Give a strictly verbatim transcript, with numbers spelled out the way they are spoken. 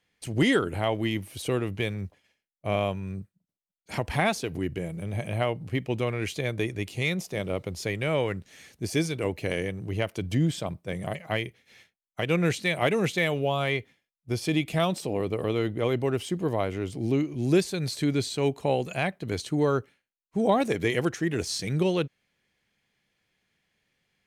it's weird how we've sort of been, um, how passive we've been, and how people don't understand they, they can stand up and say no, and this isn't okay, and we have to do something. I, I, I don't understand. I don't understand why the city council or the, or the L A Board of Supervisors lo- listens to the so-called activists who are, who are they? Have they ever treated a single